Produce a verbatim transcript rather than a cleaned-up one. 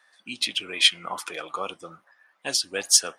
each iteration of the algorithm as red circle.